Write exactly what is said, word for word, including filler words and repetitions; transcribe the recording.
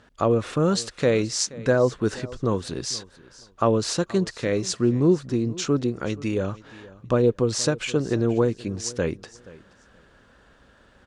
Our first case dealt with hypnosis. Our second case removed the intruding idea by a perception in a waking state.